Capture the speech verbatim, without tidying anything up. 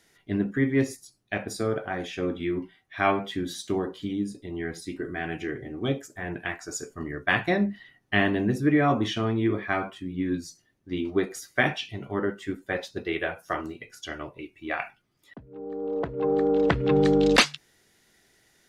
In the previous episode, I showed you how to store keys in your secret manager in Wix and access it from your backend. And in this video, I'll be showing you how to use the Wix fetch in order to fetch the data from the external A P I.